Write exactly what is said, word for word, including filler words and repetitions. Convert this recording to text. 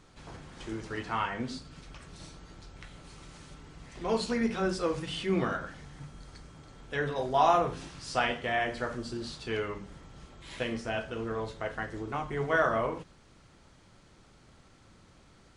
two, three times. Mostly because of the humor. There's a lot of sight gags, references to things that little girls, quite frankly, would not be aware of.